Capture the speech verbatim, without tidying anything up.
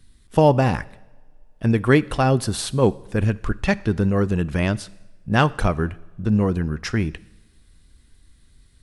fall back, and the great clouds of smoke that had protected the northern advance now covered the northern retreat.